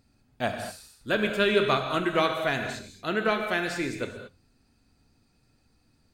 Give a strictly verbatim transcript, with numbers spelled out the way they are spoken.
S. Let me tell you about Underdog Fantasy. Underdog Fantasy is the